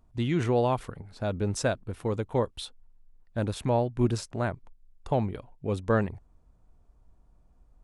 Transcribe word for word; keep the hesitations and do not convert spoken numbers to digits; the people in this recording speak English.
The usual offerings had been set before the corpse, and a small Buddhist lamp, Tomyo, was burning.